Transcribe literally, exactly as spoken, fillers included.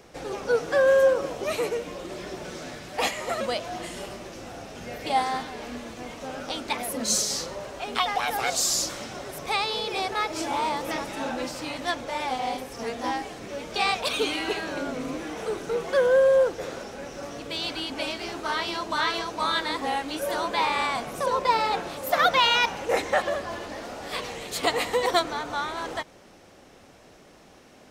Ooh, ooh, ooh. Wait. Yeah. Ain't that some shh? Ain't that some shh? It's pain in my chest. Not to wish you the best. With a forget you. Ooh, ooh, ooh. You baby, baby, why you, why you wanna hurt me so bad? So bad, so bad. My mama.